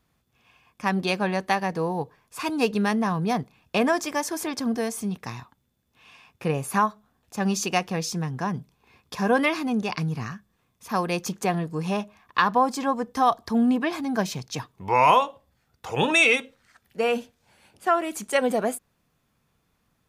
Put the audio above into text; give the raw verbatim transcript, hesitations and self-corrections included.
감기에 걸렸다가도 산 얘기만 나오면 에너지가 솟을 정도였으니까요. 그래서 정희 씨가 결심한 건 결혼을 하는 게 아니라 서울에 직장을 구해 아버지로부터 독립을 하는 것이었죠. 뭐? 독립? 네, 서울에 직장을 잡았...